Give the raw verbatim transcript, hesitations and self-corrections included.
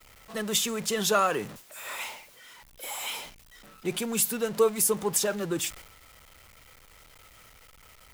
Nosiły ciężary. Jakiemuś studentowi są potrzebne do ćwiczenia.